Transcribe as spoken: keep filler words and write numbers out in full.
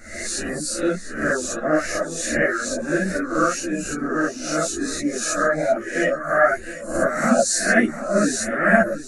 Since there was a rush of chairs, and Linda burst into the room just as he had sprung out of bed, crying, "For God's sake, what is the matter?"